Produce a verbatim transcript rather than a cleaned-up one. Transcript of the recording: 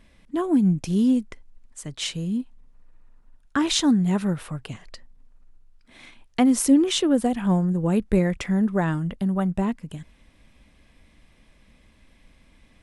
"No, indeed," said she. "I shall never forget." And as soon as she was at home, the White Bear turned round and went back again.